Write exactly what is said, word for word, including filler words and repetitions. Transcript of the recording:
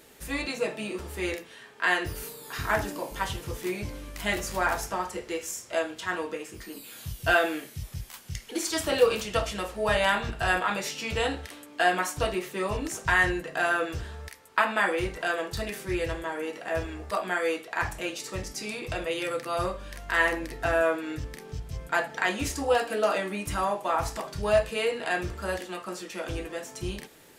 Food is a beautiful thing, and I just got passion for food, hence why I started this um, channel basically. Um, this is just a little introduction of who I am. Um, I'm a student, um, I study films, and um, I'm married. um, I'm twenty-three and I'm married. Um, got married at age twenty-two um, a year ago, and um, I, I used to work a lot in retail, but I stopped working um, because I just want to concentrate on university.